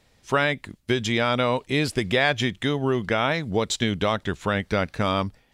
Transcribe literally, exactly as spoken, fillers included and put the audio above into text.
Frank Viggiano is the gadget guru guy. what's new doctor frank dot com.